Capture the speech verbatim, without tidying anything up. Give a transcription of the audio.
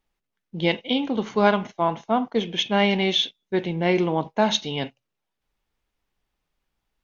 Gjin inkelde foarm fan famkesbesnijenis wurdt yn Nederlân tastien.